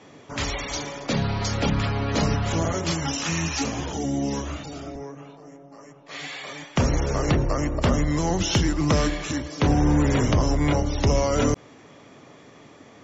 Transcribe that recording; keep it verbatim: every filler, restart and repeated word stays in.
I, I know she like it for real, I'm a flyer.